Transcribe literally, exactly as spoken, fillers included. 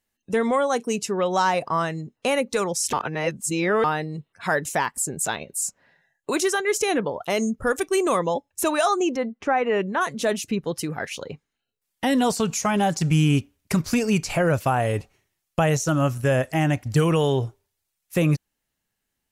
they're more likely to rely on anecdotal stuff, on zero on hard facts in science, which is understandable and perfectly normal. So we all need to try to not judge people too harshly. And also try not to be completely terrified by some of the anecdotal things.